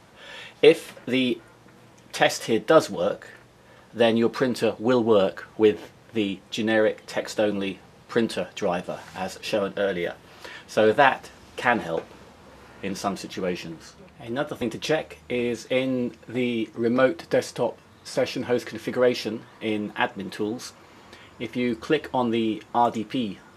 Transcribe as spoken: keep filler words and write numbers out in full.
If the test here does work, then your printer will work with the generic text-only printer driver as shown earlier. So that can help in some situations. Another thing to check is in the remote desktop session host configuration in Admin Tools. If you click on the R D P